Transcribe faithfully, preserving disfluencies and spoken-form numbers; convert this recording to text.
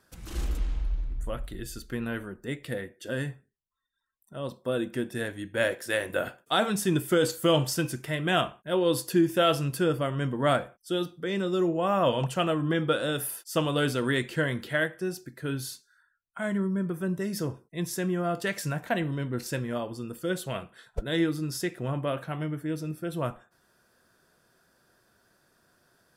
Fuck yes, it's been over a decade, Jay. That was bloody good to have you back, Xander. I haven't seen the first film since it came out. That was two thousand two if I remember right. So it's been a little while. I'm trying to remember if some of those are reoccurring characters because I only remember Vin Diesel and Samuel L. Jackson. I can't even remember if Samuel L. was in the first one. I know he was in the second one, but I can't remember if he was in the first one.